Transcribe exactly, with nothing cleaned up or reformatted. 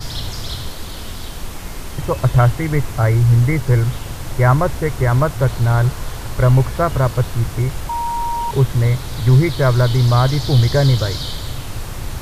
उन्नीस सौ अठासी ਵਿੱਚ ਆਈ ਹਿੰਦੀ ਫਿਲਮ ਕਿਆਮਤ ਸੇ ਕਿਆਮਤ ਤੱਕ ਨਾਲ ਪ੍ਰਮੁੱਖਤਾ ਪ੍ਰਾਪਤ ਕੀਤੀ। ਉਸਨੇ ਜੂਹੀ ਚਾਵਲਾ ਦੀ ਮਾਂ ਦੀ ਭੂਮਿਕਾ ਨਿਭਾਈ।